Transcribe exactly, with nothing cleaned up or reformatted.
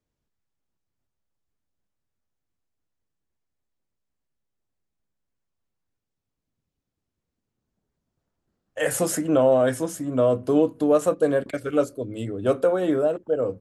Eso sí, no, eso sí, no. Tú, tú vas a tener que hacerlas conmigo. Yo te voy a ayudar, pero